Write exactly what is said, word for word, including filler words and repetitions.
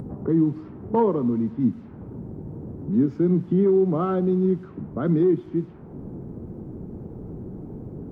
в сторону летит. Не сынки у маменек помещить.